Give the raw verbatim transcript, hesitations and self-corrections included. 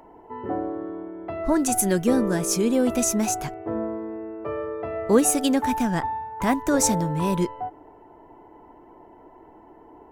本日の業務は終了いたしました。お急ぎの方は担当者のメール